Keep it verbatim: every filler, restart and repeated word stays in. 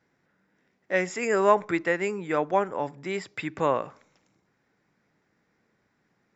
and sing along pretending you're one of these people.